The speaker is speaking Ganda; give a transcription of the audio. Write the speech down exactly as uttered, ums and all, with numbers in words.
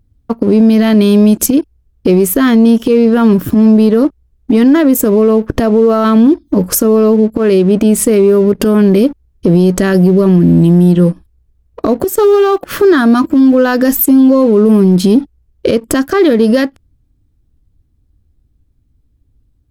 ku bimera n'emiti, ebisaaniiko ebiva mu ffumbiro, byonna bisobola okutabulwa wamu okusobola okukola ebiriisa eby'obutonde ebyetaagibwa mu nnimiro. Okusobola okufuna amakungula agasinga obulungi, ettaka lyo ligatta